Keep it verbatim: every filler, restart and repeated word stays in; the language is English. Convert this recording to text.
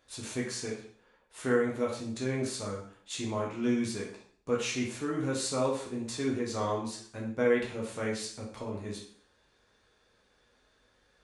to fix it, fearing that in doing so she might lose it. But she threw herself into his arms and buried her face upon his